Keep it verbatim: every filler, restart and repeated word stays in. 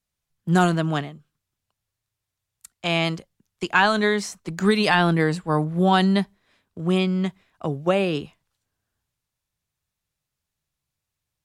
None of them went in. And the Islanders, the gritty Islanders, were one win away